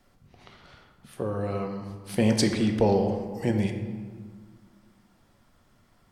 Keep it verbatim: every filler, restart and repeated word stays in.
For um, fancy people in the